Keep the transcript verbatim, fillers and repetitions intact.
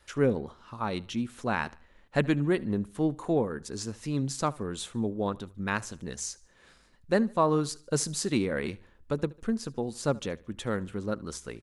shrill, high G-flat, had been written in full chords as the theme suffers from a want of massiveness. Then follows a subsidiary, but the principal subject returns relentlessly.